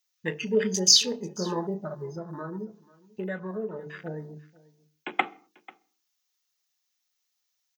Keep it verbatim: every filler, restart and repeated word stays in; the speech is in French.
La tubérisation est commandée par des hormones élaborées dans les feuilles.